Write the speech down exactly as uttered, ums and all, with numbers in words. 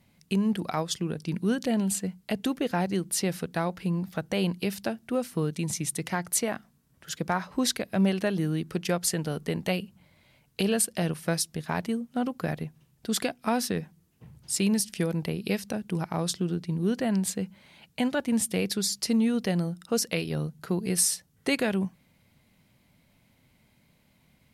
inden du afslutter din uddannelse, er du berettiget til at få dagpenge fra dagen efter, du har fået din sidste karakter. Du skal bare huske at melde dig ledig på jobcentret den dag. Ellers er du først berettiget, når du gør det. Du skal også, senest fjorten dage efter du har afsluttet din uddannelse, ændre din status til nyuddannet hos A J K S. Det gør du.